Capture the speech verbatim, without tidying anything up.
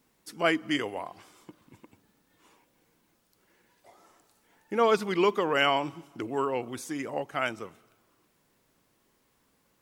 This might be a while. You know, as we look around the world, we see all kinds of